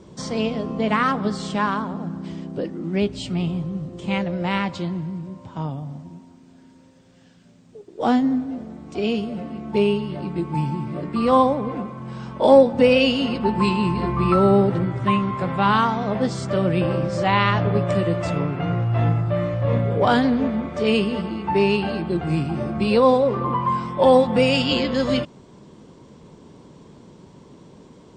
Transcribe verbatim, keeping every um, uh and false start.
Said that I was sharp, but rich men can't imagine Paul. One day, baby, we'll be old. Oh, baby, we'll be old and think of all the stories that we could have told. One day, baby, we'll be old. Oh, baby, we